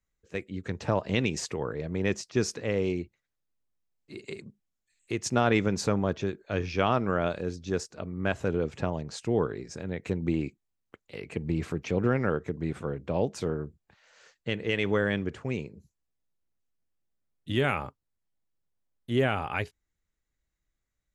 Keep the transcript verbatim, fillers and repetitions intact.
that you can tell any story. I mean, it's just a, it, it's not even so much a, a genre as just a method of telling stories. And it can be, it could be for children, or it could be for adults, or in anywhere in between. Yeah. Yeah. I